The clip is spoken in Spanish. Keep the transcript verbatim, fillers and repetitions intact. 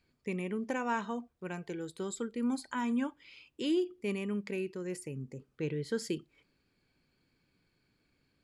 tener un trabajo durante los dos últimos años y tener un crédito decente. Pero eso sí,